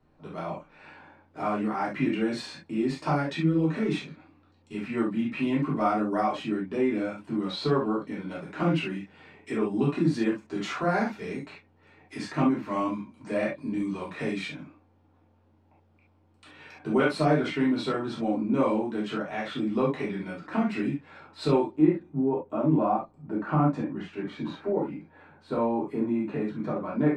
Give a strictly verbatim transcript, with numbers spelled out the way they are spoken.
about. Uh, your I P address is tied to your location. If your V P N provider routes your data through a server in another country, it'll look as if the traffic is coming from that new location. The website or streaming service won't know that you're actually located in another country, so it will unlock the content restrictions for you. So in the case we talked about Netflix,